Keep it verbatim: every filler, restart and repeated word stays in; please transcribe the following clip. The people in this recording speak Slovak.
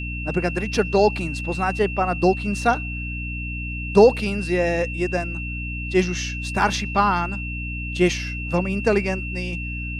Napríklad Richard Dawkins. Poznáte pána Dawkinsa? Dawkins je jeden tiež už starší pán, tiež veľmi inteligentný,